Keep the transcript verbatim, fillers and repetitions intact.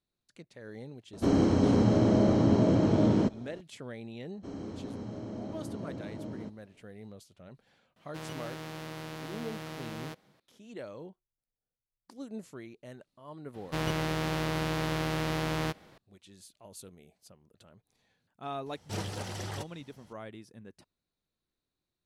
Pescatarian, which is Mediterranean, which is most of my diet's pretty Mediterranean most of the time. Hard Smart, Lean and Clean, Keto, gluten-free, and omnivore, which is also me some of the time. Uh, like so many different varieties in the